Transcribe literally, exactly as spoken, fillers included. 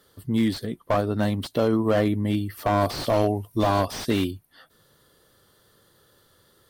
of music by the names Do, Re, Mi, Fa, Sol, La, Si.